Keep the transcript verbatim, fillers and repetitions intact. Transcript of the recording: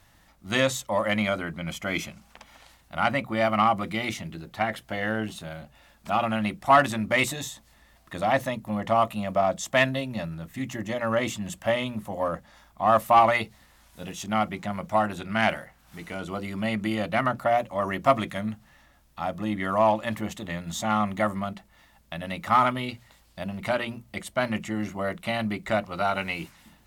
this or any other administration. And I think we have an obligation to the taxpayers, uh, not on any partisan basis, because I think when we're talking about spending and the future generations paying for our folly, that it should not become a partisan matter. Because whether you may be a Democrat or Republican, I believe you're all interested in sound government and an economy and in cutting expenditures where it can be cut without any